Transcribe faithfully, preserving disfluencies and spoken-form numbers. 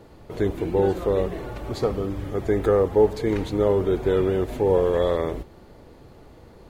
I think for both, uh, what's up, man? I think uh, both teams know that they're in for uh,